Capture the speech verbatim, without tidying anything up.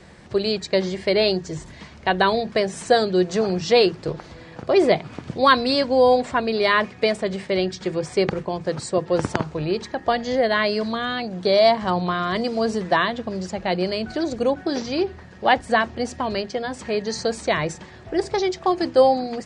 políticas diferentes, cada um pensando de um jeito? Pois é, um amigo ou um familiar que pensa diferente de você por conta de sua posição política pode gerar aí uma guerra, uma animosidade, como disse a Karina, entre os grupos de WhatsApp, principalmente nas redes sociais. Por isso que a gente convidou um